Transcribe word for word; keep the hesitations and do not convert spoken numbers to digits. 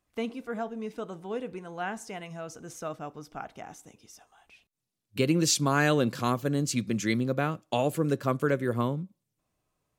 Thank you for helping me fill the void of being the last standing host of the Self-Helpless podcast. Thank you so much. Getting the smile and confidence you've been dreaming about, all from the comfort of your home?